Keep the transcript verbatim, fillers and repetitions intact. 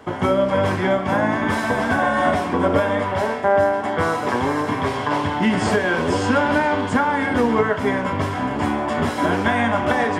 Familiar man in the bank. He said, son, I'm tired of working, and man, I'm glad